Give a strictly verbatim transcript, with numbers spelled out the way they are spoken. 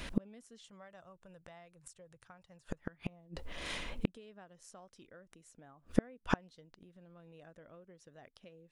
When Missus Shimarda opened the bag and stirred the contents with her hand, it gave out a salty, earthy smell, very pungent even among the other odors of that cave.